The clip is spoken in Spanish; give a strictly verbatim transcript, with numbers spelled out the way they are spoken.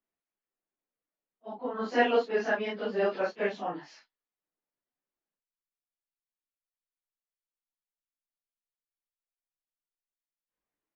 O conocer los pensamientos de otras personas.